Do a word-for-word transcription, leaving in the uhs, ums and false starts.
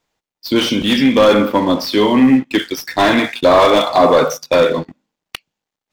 Zwischen diesen beiden Formationen gibt es keine klare Arbeitsteilung.